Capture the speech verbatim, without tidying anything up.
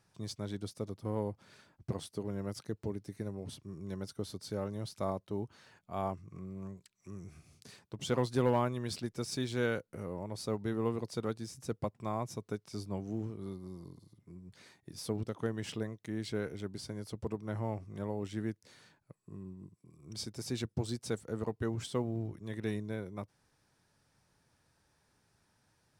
snaží dostat do toho prostoru německé politiky nebo německého sociálního státu. A mm, to přerozdělování, myslíte si, že ono se objevilo v roce dva tisíce patnáct a teď znovu jsou takové myšlenky, že, že by se něco podobného mělo oživit. Myslíte si, že pozice v Evropě už jsou někde jinde na